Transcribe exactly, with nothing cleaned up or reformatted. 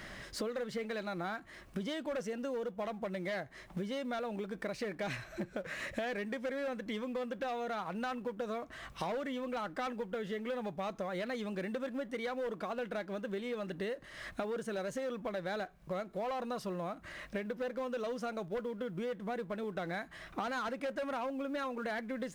சொல்கிற விஷயங்கள் என்னென்னா, விஜய் கூட சேர்ந்து ஒரு படம் பண்ணுங்க, விஜய் மேலே உங்களுக்கு க்ரஷ் இருக்கா? ரெண்டு பேருமே வந்துட்டு இவங்க வந்துட்டு அவர் அண்ணான்னு கூப்பிட்டதும் அவர் இவங்க அக்கான்னு கூப்பிட்ட விஷயங்களும் நம்ம பார்த்தோம். ஏன்னா இவங்க ரெண்டு பேருக்குமே தெரியாமல் ஒரு காதல் ட்ராக் வந்து வெளியே வந்துட்டு ஒரு சில ரசிகர்கள் பண்ண வேலை கோளாறுன்னு தான் சொல்லணும். ரெண்டு பேருக்கும் வந்து லவ் சாங்கை போட்டு விட்டு டுயட் மாதிரி பண்ணி விட்டாங்க. ஆனால் அதுக்கேற்ற மாதிரி அவங்களுமே அவங்களோட ஆக்டிவிட்டிஸ்